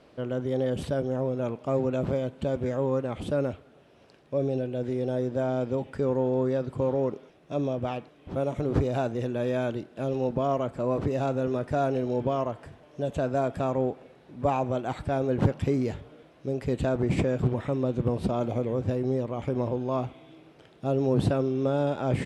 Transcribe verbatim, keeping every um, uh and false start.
الذين يستمعون القول فيتبعون أحسنه ومن الذين إذا ذكروا يذكرون. أما بعد، فنحن في هذه الليالي المباركة وفي هذا المكان المبارك نتذاكر بعض الأحكام الفقهية من كتاب الشيخ محمد بن صالح العثيمين رحمه الله المسمى